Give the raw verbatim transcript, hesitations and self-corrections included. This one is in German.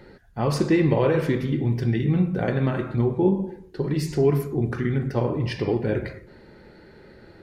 Außerdem war er für die Unternehmen Dynamit Nobel, Toristorf und Grünenthal in Stolberg.